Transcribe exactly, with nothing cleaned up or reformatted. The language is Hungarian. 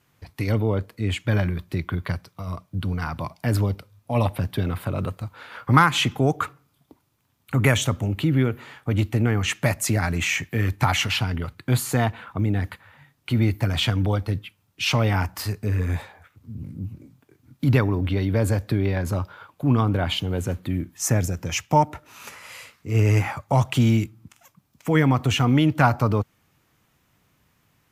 tél volt, és belelőtték őket a Dunába. Ez volt alapvetően a feladata. A másik ok, a gestapón kívül, hogy itt egy nagyon speciális társaság jött össze, aminek kivételesen volt egy saját ö, ideológiai vezetője, ez a Kun András nevezetű szerzetes pap, aki folyamatosan mintát adott